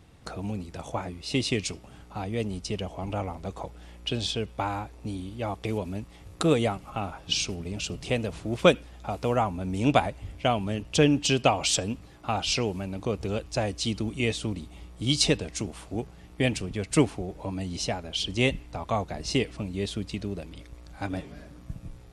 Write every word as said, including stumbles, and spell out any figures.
渴慕你的话语。谢谢主啊！愿你借着黄长老的口，真是把你要给我们各样啊属灵属天的福分啊，都让我们明白，让我们真知道神啊，使我们能够得在基督耶稣里一切的祝福。愿主就祝福我们以下的时间，祷告感谢，奉耶稣基督的名，阿们。